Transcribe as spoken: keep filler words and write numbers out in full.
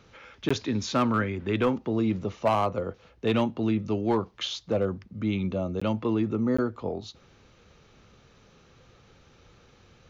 Just in summary, they don't believe the Father. They don't believe the works that are being done. They don't believe the miracles.